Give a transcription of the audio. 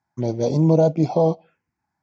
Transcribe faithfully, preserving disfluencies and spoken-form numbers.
و این مربی‌ها